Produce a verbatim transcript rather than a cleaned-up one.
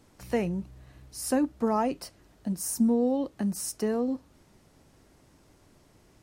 thing, so bright and small and still.